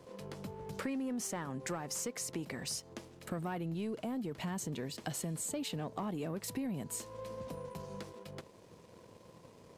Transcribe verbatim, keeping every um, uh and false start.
Premium sound drives six speakers, providing you and your passengers a sensational audio experience.